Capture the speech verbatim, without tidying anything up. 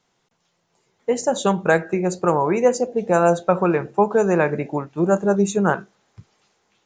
Estas son prácticas promovidas y aplicadas bajo el enfoque de la agricultura tradicional.